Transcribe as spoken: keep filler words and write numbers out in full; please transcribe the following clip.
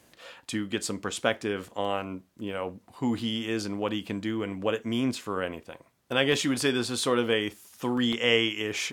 to get some perspective on, you know, who he is and what he can do and what it means for anything. And I guess you would say this is sort of a three A-ish